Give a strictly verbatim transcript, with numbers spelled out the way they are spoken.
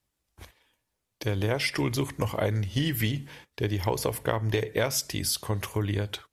Der Lehrstuhl sucht noch einen Hiwi, der die Hausaufgaben der Erstis kontrolliert.